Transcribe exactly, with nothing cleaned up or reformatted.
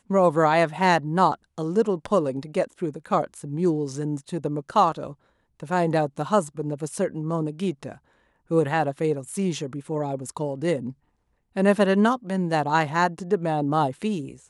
Moreover, I have had not a little pulling to get through the carts and mules into the Mercato to find out the husband of a certain Monachita, who had had a fatal seizure before I was called in. And if it had not been that I had to demand my fees,